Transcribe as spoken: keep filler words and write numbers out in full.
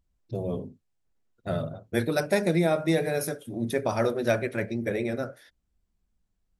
तो हाँ, मेरे को लगता है कभी आप भी अगर ऐसे ऊंचे पहाड़ों में जाके ट्रैकिंग करेंगे ना,